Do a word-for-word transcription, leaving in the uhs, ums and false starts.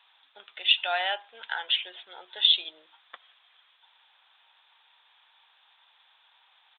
und gesteuerten Anschlüssen unterschieden.